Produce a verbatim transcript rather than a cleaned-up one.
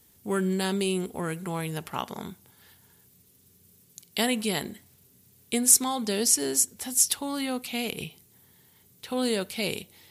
we're numbing or ignoring the problem. And again, in small doses, that's totally okay. Totally okay.